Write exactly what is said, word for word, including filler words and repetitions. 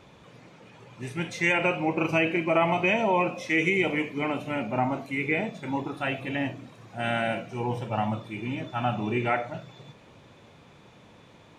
जिसमें छह अदद मोटरसाइकिल बरामद है और छह ही अभियुक्तगण उसमें बरामद किए गए हैं। छह मोटरसाइकिलें चोरों से बरामद की गई हैं थाना दोहरी घाट में।